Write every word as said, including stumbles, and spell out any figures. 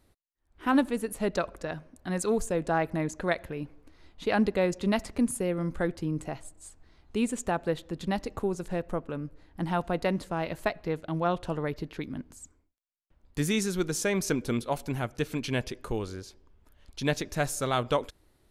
Hannah visits her doctor and is also diagnosed correctly. She undergoes genetic and serum protein tests. These establish the genetic cause of her problem and help identify effective and well-tolerated treatments. Diseases with the same symptoms often have different genetic causes. Genetic tests allow doctors